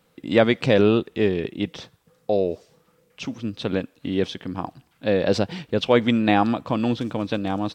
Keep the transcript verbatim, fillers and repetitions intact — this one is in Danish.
jeg vil kalde øh, et år tusind talent i F C København. Øh, altså, jeg tror ikke, vi nærmer, kommer, nogensinde kommer til at nærme os